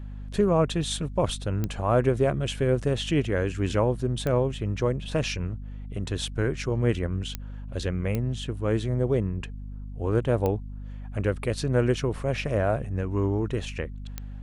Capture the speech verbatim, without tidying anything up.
Two artists of Boston, tired of the atmosphere of their studios, resolved themselves in joint session into spiritual mediums as a means of raising the wind, or the devil, and of getting a little fresh air in the rural district.